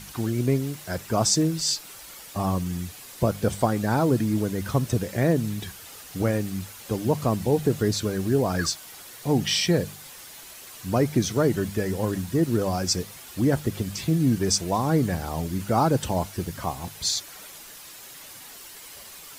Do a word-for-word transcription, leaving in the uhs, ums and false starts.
screaming at Gus is. Um, but the finality, when they come to the end, when the look on both their faces when they realize, oh shit, Mike is right, or they already did realize it, we have to continue this lie now. We've got to talk to the cops.